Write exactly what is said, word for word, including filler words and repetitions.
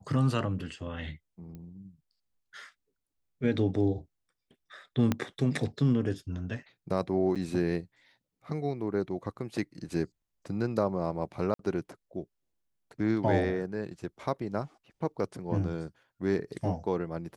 그런 사람들 좋아해. 음, 왜 너 뭐, 넌 보통 어떤 노래 듣는데? 나도 이제 한국 노래도 가끔씩 이제 듣는다면 아마 발라드를 듣고 그 어, 외에는 이제 팝이나 힙합 같은 응, 거는 외국 어. 거를 많이